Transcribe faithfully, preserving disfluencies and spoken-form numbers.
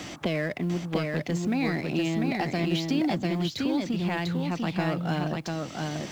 there and would work there with this mare. And, and as I understand, as the only tools he had, he had like a like a